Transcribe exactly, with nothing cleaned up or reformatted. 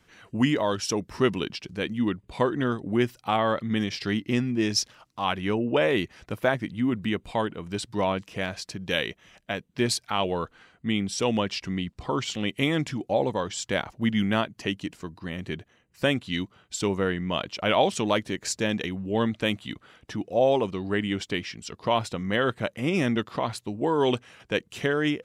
We are so privileged that you would partner with our ministry in this audio way. The fact that you would be a part of this broadcast today at this hour means so much to me personally and to all of our staff. We do not take it for granted. Thank you so very much. I'd also like to extend a warm thank you to all of the radio stations across America and across the world that carry